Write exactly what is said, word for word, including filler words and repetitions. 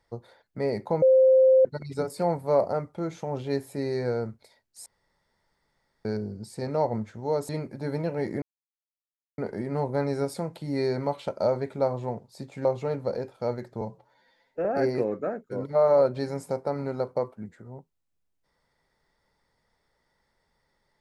Mais comme l'organisation va un peu changer ses, euh, ses ses normes, tu vois, c'est une- devenir une, une organisation qui euh, marche avec l'argent. Si tu l'argent, il va être avec toi. Et D'accord, d'accord. là, Jason Statham ne l'a pas plu, tu vois.